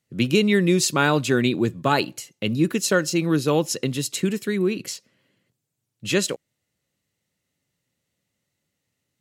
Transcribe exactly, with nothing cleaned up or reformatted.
Begin your new smile journey with Byte, and you could start seeing results in just two to three weeks. Just